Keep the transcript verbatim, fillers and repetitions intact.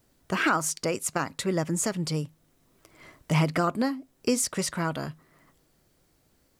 The house dates back to eleven seventy. The head gardener is Chris Crowder.